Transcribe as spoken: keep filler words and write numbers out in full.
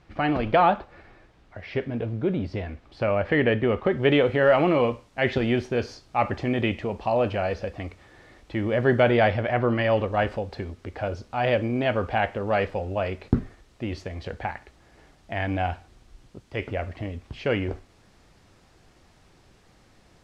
finally got our shipment of goodies in. So I figured I'd do a quick video here. I want to actually use this opportunity to apologize, I think, to everybody I have ever mailed a rifle to, because I have never packed a rifle like these things are packed. And uh, take the opportunity to show you